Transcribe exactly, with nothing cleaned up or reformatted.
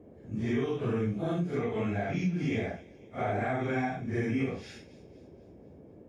de otro encuentro con la Biblia, palabra de Dios.